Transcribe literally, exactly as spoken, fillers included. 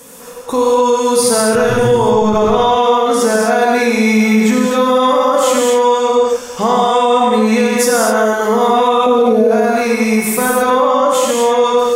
کو سر موران زلی جدا شد حامی تنها علی فدا